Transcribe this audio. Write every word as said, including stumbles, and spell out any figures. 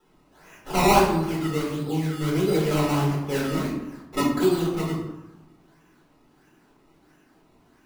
Savaş ülkelerinin oyunları ve yaramazlıklarını tıpkı zıpladı.